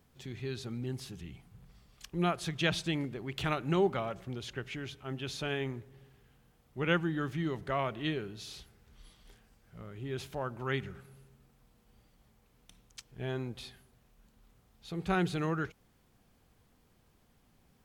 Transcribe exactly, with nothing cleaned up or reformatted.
to his immensity. I'm not suggesting that we cannot know God from the Scriptures. I'm just saying, whatever your view of God is, uh, he is far greater. And sometimes in order